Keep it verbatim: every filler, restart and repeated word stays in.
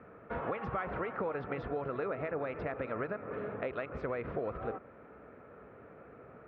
Wins by three quarters, Miss Waterloo, ahead away tapping a rhythm. Eight lengths away fourth.